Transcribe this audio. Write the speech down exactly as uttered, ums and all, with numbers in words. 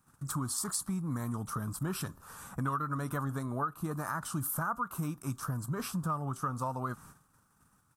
to a six-speed manual transmission. In order to make everything work, he had to actually fabricate a transmission tunnel which runs all the way